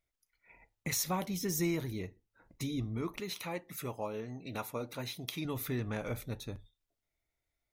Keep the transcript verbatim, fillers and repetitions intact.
Es war diese Serie, die ihm Möglichkeiten für Rollen in erfolgreichen Kinofilmen eröffnete.